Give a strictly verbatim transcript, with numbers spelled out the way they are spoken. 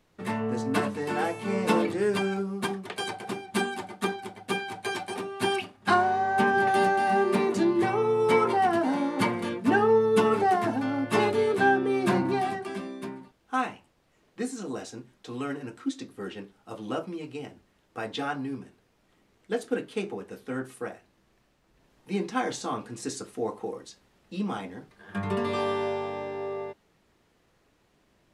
There's nothing I can't do. I need to know now, know now, can you love me again? Hi, this is a lesson to learn an acoustic version of Love Me Again by John Newman. Let's put a capo at the third fret. The entire song consists of four chords: E minor,